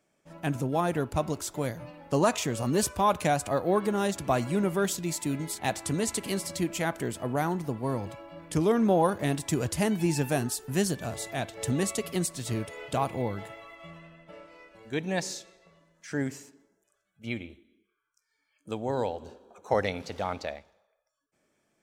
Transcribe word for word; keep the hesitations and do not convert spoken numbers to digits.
and the wider public square. The lectures on this podcast are organized by university students at Thomistic Institute chapters around the world. To learn more and to attend these events, visit us at Thomistic Institute dot org. Goodness, truth, beauty. The world according to Dante.